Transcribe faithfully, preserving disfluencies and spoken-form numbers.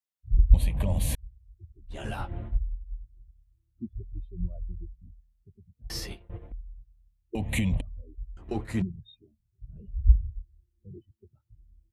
Conséquence. Viens là. Tout ce qui chez moi a bien vécu. C'était assez. Aucune parole, aucune émotion. Rien. Elle est juste partie.